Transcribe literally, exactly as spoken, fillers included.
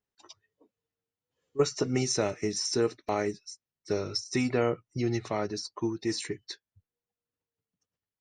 West Mesa is served by the Cedar Unified School District.